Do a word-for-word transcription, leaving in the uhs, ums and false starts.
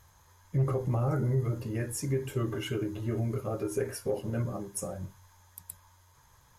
In Kopenhagen wird die jetzige türkische Regierung gerade sechs Wochen im Amt sein.